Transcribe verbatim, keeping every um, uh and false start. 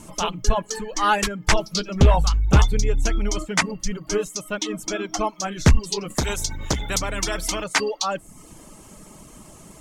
Vom Topf zu einem Topf mit nem Loch. Dein Turnier zeigt mir nur, was für ein Group wie du bist, dass dann ins Battle kommt, meine Schuhsohle frisst. Der bei den Raps war das so alt.